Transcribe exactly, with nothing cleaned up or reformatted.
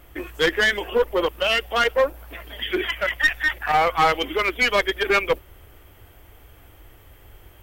They came equipped with a bagpiper. I, I was going to see if I could get him to